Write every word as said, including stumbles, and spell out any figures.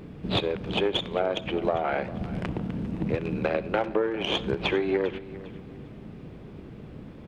said position last July. In uh, numbers, the three-year